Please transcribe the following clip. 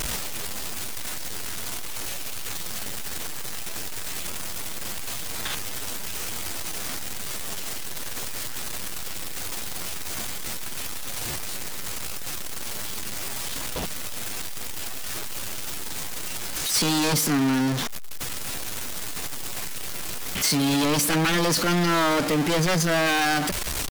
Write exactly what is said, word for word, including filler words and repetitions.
Si está mal. Si ahí está mal es cuando te empiezas a